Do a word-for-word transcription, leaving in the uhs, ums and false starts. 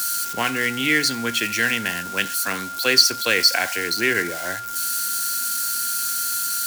Wandering years in which a journeyman went from place to place after his Lehrjahr,